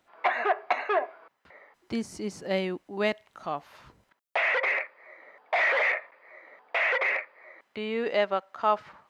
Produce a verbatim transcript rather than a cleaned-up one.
This is a wet cough. Do you ever cough